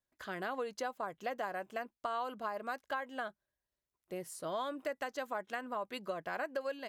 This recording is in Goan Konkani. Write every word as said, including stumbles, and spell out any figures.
खाणावळीच्या फाटल्या दारांतल्यान पावल भायर मात काडलां, तें सोमतें ताचे फाटल्यान व्हांवपी गटारांत दवरलें.